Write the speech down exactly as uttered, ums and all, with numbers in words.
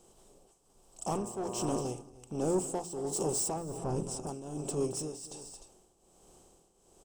Unfortunately, no fossils of saurophytes are known to exist.